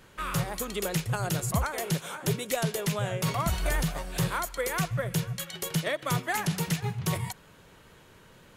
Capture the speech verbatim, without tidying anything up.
Tunji Montana style. Okay. Baby girl them wine. Okay. Happy, happy. Hey, papa.